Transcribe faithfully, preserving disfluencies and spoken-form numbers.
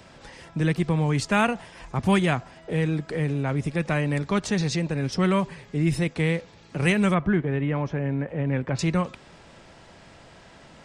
del equipo Movistar, apoya el, el, la bicicleta en el coche, se sienta en el suelo y dice que rien ne va plus, que diríamos en, en el casino.